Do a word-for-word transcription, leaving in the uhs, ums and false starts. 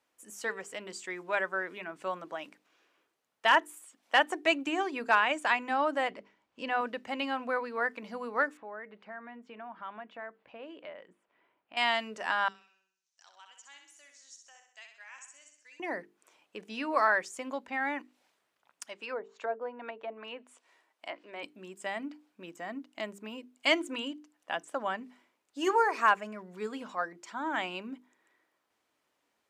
service industry, whatever, you know, fill in the blank. That's that's a big deal, you guys. I know that, you know, depending on where we work and who we work for determines, you know, how much our pay is. And um, a lot of times there's just that, that grass is greener. If you are a single parent, if you are struggling to make ends meets, meets end, meets end, ends meet, ends meet, that's the one, you are having a really hard time